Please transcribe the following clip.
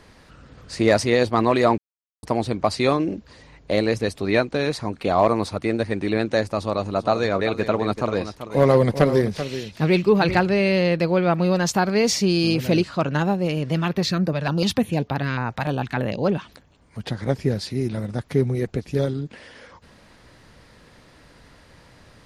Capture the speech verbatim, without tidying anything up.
Sí, así es, Manoli, aunque estamos en Pasión, él es de Estudiantes, aunque ahora nos atiende gentilmente a estas horas de la tarde. Gabriel, ¿qué tal? Buenas tardes. Hola, buenas tardes. Gabriel Cruz, alcalde de Huelva, muy buenas tardes y buenas. Feliz jornada de, de Martes Santo, ¿verdad? Muy especial para, para el alcalde de Huelva. Muchas gracias, sí, la verdad es que muy especial.